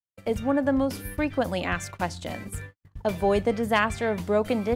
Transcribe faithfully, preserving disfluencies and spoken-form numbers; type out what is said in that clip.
is one of the most frequently asked questions. Avoid the disaster of broken dishes